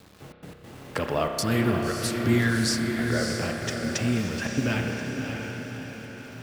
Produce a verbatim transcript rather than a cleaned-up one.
A couple hours later, we grabbed some beers, I grabbed a pack of T N T and was heading back.